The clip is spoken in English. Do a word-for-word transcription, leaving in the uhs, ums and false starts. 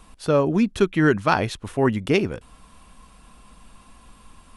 So we took your advice before you gave it.